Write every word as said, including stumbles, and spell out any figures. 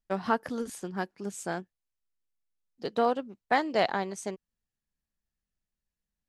Yo, haklısın, haklısın. D- Doğru. Ben de aynı senin